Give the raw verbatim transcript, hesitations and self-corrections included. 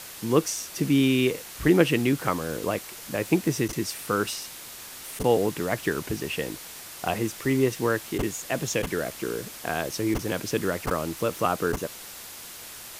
looks to be pretty much a newcomer. Like, I think this is his first full director position. Uh, his previous work is episode director. Uh, so he was an episode director on Flip Flappers.